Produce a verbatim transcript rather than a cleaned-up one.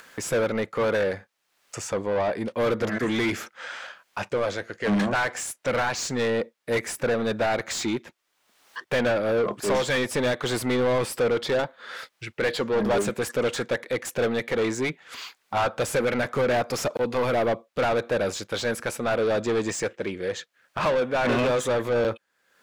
v Severnej Kóree, to sa volá In Order to Live. A to máš ako keby uh-huh. tak strašne extrémne dark shit. Ten uh, okay. Solženicin je akože z minulého storočia, že prečo bolo dvadsiate storočie tak extrémne crazy. A tá Severná Kórea, to sa odohráva práve teraz, že tá ženská sa narodila deväťdesiattri, vieš. Ale narodila uh-huh. sa v